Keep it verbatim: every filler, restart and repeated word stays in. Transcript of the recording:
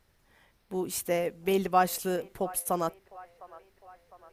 Bu işte belli başlı pop sanat